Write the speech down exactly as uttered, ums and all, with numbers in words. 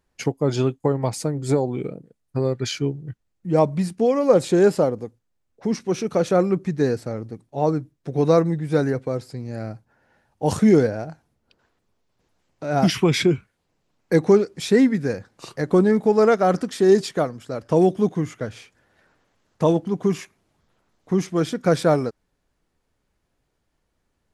Çok acılık koymazsan güzel oluyor yani. O kadar da şey olmuyor. Ya biz bu aralar şeye sardık. Kuşbaşı kaşarlı pideye sardık. Abi bu kadar mı güzel yaparsın ya? Akıyor ya. Ya Kuşbaşı. eko şey bir de ekonomik olarak artık şeye çıkarmışlar. Tavuklu kuşkaş. Tavuklu kuş kuşbaşı kaşarlı.